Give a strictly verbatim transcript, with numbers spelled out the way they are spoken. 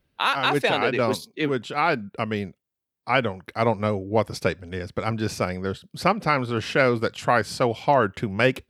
I, uh, I found I that it was, it, which I, I mean, I don't, I don't know what the statement is, but I'm just saying there's sometimes there's shows that try so hard to make